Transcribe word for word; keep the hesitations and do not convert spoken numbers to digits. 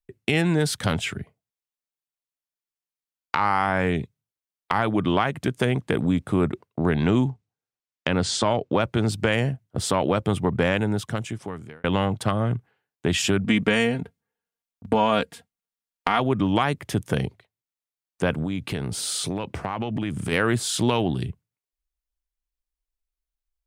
in this country, I I would like to think that we could renew an assault weapons ban. Assault weapons were banned in this country for a very long time. They should be banned. But I would like to think that we can slow, probably very slowly